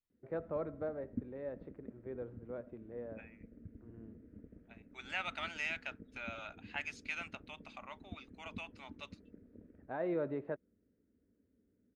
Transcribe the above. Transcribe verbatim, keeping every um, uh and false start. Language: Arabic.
كده اتطورت بقى، بقت اللي هي تشيكن انفيدرز دلوقتي اللي هي. ايوه مم. ايوه، واللعبه كمان اللي هي كانت آه، حاجز كده انت بتقعد تحركه والكرة تقعد تنططه. ايوه دي كانت